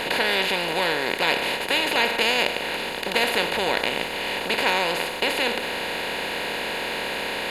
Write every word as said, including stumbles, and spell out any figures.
encouraging words, like things like that. That's important because it's important.